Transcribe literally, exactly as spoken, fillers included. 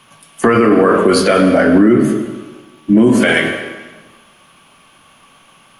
Further work was done by Ruth Moufang.